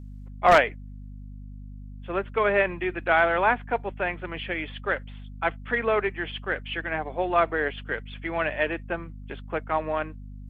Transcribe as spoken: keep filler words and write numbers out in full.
All right, so let's go ahead and do the dialer. Last couple things, let me show you scripts. I've preloaded your scripts. You're going to have a whole library of scripts. If you want to edit them, just click on one,